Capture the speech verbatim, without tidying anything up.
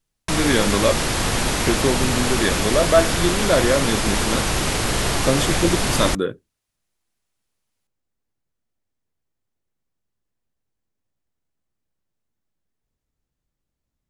yanındalar. Kötü olduğunu bildiği yanındalar. Belki gelirler ya mezuniyetine. Tanışmış olursun sen de.